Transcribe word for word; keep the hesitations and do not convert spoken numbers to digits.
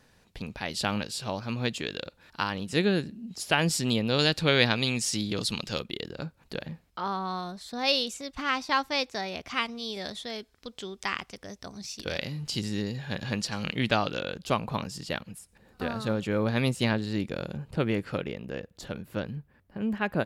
品牌商的时候，他们会觉得啊，你这个三十年都在推维他命 C， 有什么特别的？对，哦，所以是怕消费者也看腻了，所以不主打这个东西。对，其实很很常遇到的状况是这样子。对啊，嗯、所以我觉得维他命 C 它就是一个特别可怜的成分，但是它可